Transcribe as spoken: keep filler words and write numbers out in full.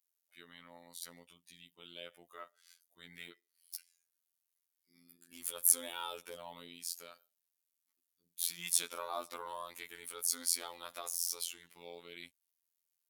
più o meno siamo tutti di quell'epoca, quindi l'inflazione alta non l'ho mai vista. Si dice tra l'altro no, anche che l'inflazione sia una tassa sui poveri,